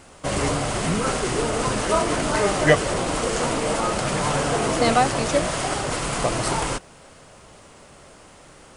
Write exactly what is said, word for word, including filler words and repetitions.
Yep. Stand by, future.